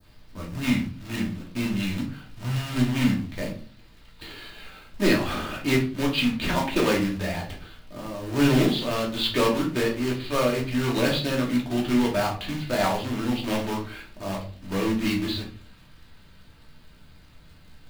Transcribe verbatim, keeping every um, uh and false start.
Like new, new, in you, new, okay? Now, if once you calculated that, uh, Reynolds uh, discovered that if uh, if you're less than or equal to about two thousand, Reynolds number, uh, rho v, this